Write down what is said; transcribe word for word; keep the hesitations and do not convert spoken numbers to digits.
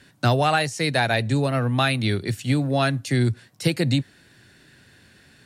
Now, while I say that, I do want to remind you, if you want to take a deep